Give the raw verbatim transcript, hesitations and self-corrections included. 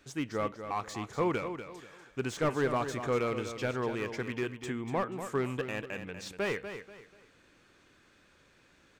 is the drug oxycodone. The discovery of oxycodone is generally attributed to Martin Freund and Edmund Speyer.